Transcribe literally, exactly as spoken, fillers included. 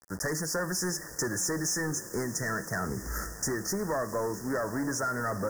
transportation services to the citizens in Tarrant County. To achieve our goals, we are redesigning our budget